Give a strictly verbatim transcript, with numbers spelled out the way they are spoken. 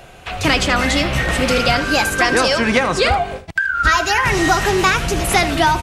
Can I challenge you? Should we do it again? Yes. Round yeah, two? Let's do it again. Let's yeah. go. Hi there, and welcome back to the set of Doll